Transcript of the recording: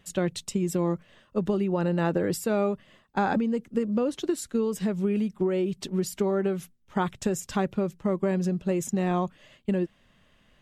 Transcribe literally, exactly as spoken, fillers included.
start to tease or, or bully one another. So, uh, I mean, the, the, most of the schools have really great restorative practice type of programs in place now. You know,